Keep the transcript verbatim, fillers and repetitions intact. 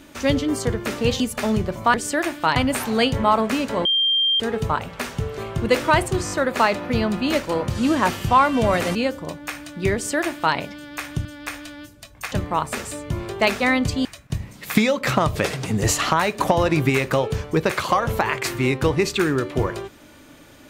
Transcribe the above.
stringent certification is only the five certified and its late model vehicle certified. With a Chrysler Certified Pre-Owned vehicle, you have far more than vehicle. You're certified. Process that guarantees. Feel confident in this high-quality vehicle with a Carfax Vehicle History Report.